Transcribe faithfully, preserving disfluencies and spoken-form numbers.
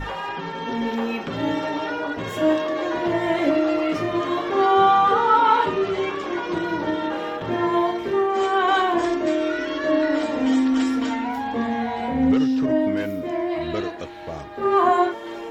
Bir Türkmen, bir ıtbaq.